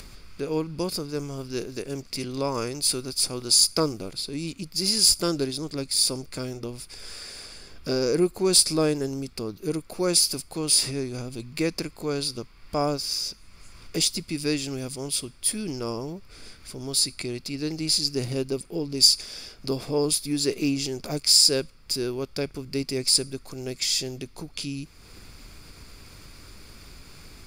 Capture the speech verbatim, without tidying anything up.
they all both of them have the, the empty line, so that's how the standard. So it, this is standard, it's not like some kind of uh, request line and method. A request, of course, here you have a get request, the path, H T T P version we have also two now for more security. Then this is the head of all this, the host, user agent, accept, uh, what type of data accept, the connection, the cookie.